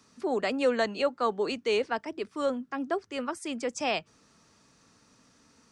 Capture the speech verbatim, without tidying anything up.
Phủ đã nhiều lần yêu cầu Bộ Y tế và các địa phương tăng tốc tiêm vaccine cho trẻ.